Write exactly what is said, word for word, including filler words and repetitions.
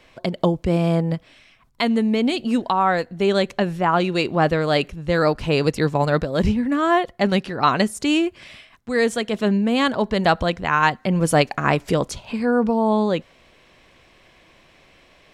and open. And the minute you are, they like evaluate whether like they're okay with your vulnerability or not and like your honesty. Whereas like if a man opened up like that and was like, I feel terrible, like